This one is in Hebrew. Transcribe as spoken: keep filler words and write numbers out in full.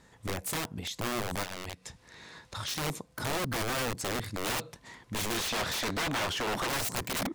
ויצא בשטר ובאמת. תחשוב כמה גרוע הוא צריך להיות בשביל שיחשדו בו שהוא אוכל סדקים.